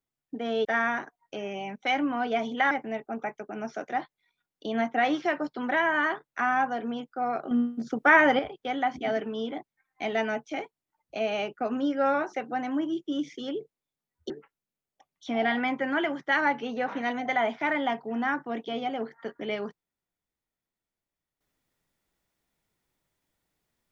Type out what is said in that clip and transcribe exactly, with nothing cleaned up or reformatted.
de estar eh, enfermo y aislado de tener contacto con nosotras. Y nuestra hija acostumbrada a dormir con su padre, que él la hacía dormir en la noche, eh, conmigo se pone muy difícil y generalmente no le gustaba que yo finalmente la dejara en la cuna porque a ella le gustó, le gustó